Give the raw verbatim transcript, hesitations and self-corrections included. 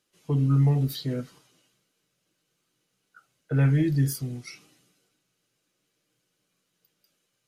Redoublement de fièvre. Elle avait eu des songes.